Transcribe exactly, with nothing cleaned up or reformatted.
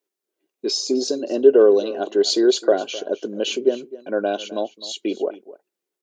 His season ended early after a serious crash at the Michigan International Speedway.